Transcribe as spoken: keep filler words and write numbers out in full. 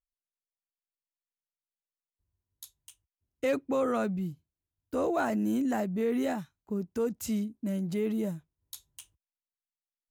epo rọ̀bì tó wà ní Liberia kò tó ti Nàìjíríà.